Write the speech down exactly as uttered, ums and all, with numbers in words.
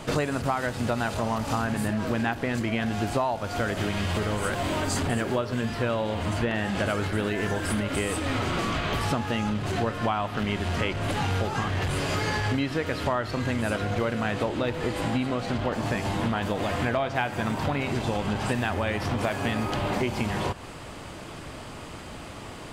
played in the Progress and done that for a long time, and then when that band began to dissolve, I started doing Include Over It. And it wasn't until then that I was really able to make it something worthwhile for me to take full time. Music, as far as something that I've enjoyed in my adult life, it's the most important thing in my adult life, and it always has been. I'm twenty-eight years old, and it's been that way since I've been eighteen years old.